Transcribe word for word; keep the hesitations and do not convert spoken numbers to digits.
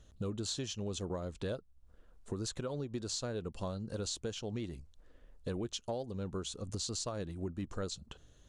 No decision was arrived at, for this could only be decided upon at a special meeting, at which all the members of the society would be present.